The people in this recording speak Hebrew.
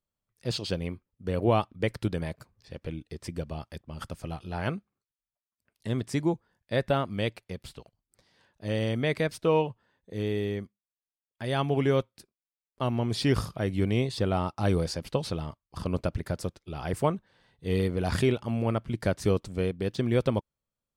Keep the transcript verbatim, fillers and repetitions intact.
עשר שנים, באירוע Back to the Mac, שאפל הציגה בה את מערכת הפעלה Lion, הם הציגו את ה-Mac App Store. Mac App Store היה אמור להיות הממשיך ההגיוני של ה-iOS App Store, של חנות האפליקציות לאייפון, ולהכיל המון אפליקציות, ובעצם להיות המקום